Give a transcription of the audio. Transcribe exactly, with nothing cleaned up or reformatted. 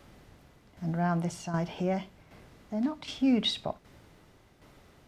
And round this side here, they're not huge spots.